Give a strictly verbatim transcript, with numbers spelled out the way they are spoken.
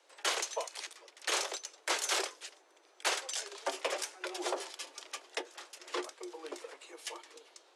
I can believe it. I can't fucking...